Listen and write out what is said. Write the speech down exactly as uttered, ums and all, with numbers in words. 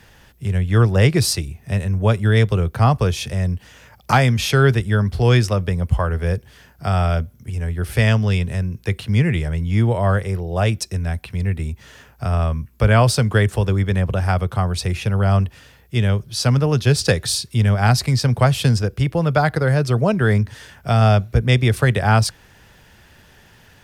you know, your legacy and, and what you're able to accomplish. And I am sure that your employees love being a part of it. Uh, you know, your family and, and the community. I mean, you are a light in that community. Um, but I also am grateful that we've been able to have a conversation around, you know, some of the logistics, you know, asking some questions that people in the back of their heads are wondering, uh, but maybe afraid to ask.